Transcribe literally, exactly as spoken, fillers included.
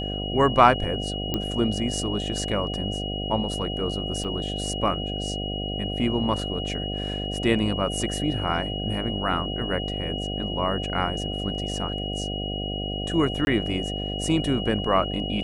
or bipeds with flimsy siliceous skeletons, almost like those of the siliceous sponges, and feeble musculature, standing about six feet high and having round, erect heads and large eyes and flinty sockets. Two or three of these seem to have been brought in each